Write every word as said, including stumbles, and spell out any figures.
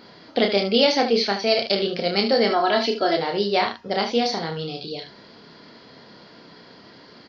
pretendía satisfacer el incremento demográfico de la villa gracias a la minería.